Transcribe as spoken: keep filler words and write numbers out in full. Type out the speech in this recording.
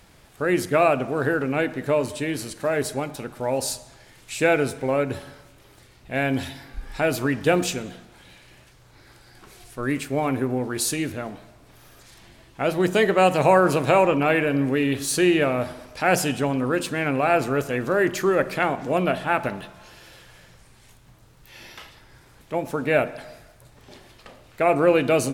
Praise God that we're here tonight because Jesus Christ went to the cross, shed his blood, and has redemption for each one who will receive him. As we think about the horrors of hell tonight and we see a passage on the rich man and Lazarus, a very true account, one that happened. Don't forget, God really doesn't